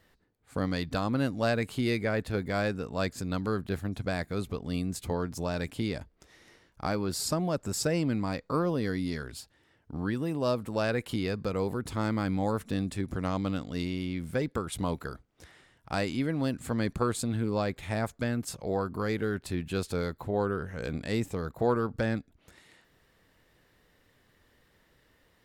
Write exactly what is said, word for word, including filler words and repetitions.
From a dominant Latakia guy to a guy that likes a number of different tobaccos but leans towards Latakia. I was somewhat the same in my earlier years. Really loved Latakia, but over time I morphed into predominantly vapor smoker. I even went from a person who liked half bents or greater to just a quarter, an eighth or a quarter bent.